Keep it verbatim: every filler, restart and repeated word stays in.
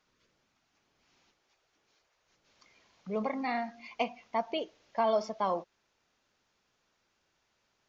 Belum pernah. Eh, tapi kalau setahu